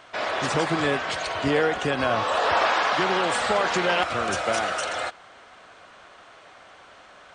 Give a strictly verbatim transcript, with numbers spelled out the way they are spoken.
He's hoping that De'Aaron can uh, give a little spark to that. Turn his back.